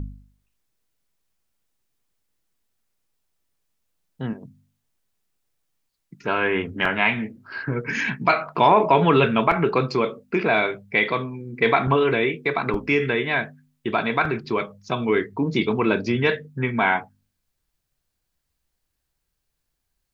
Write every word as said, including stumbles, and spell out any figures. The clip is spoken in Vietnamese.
Ừ. Trời, mèo nhanh. Bắt có có một lần nó bắt được con chuột, tức là cái con cái bạn mơ đấy, cái bạn đầu tiên đấy nha, thì bạn ấy bắt được chuột, xong rồi cũng chỉ có một lần duy nhất, nhưng mà